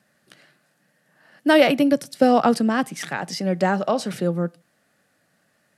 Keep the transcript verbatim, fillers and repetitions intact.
Nou ja, ik denk dat het wel automatisch gaat. Dus inderdaad, als er veel wordt